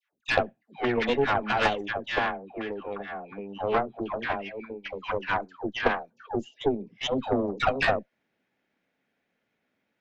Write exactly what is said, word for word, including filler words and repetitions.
ครับกูไม่ทำอะไรสักอย่างกูเลยโทรมาหามึงเพราะว่ากูต้องการให้มึงเป็นคนทำทุกอย่างทุกสิ่งให้กูตั้งแต่